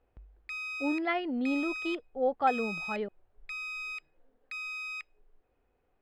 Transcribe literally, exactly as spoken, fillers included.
उनलाई निलु कि ओकलुँ भयो।